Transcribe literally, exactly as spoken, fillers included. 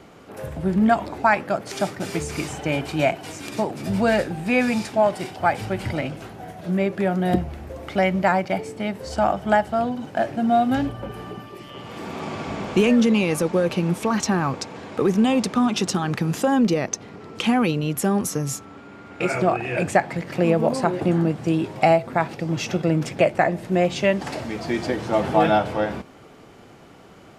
We've not quite got to chocolate biscuit stage yet, but we're veering towards it quite quickly. Maybe on a plain digestive sort of level at the moment. The engineers are working flat out, but with no departure time confirmed yet, Kerry needs answers. It's not exactly clear what's happening with the aircraft and we're struggling to get that information. Give me two ticks, I'll find out for you.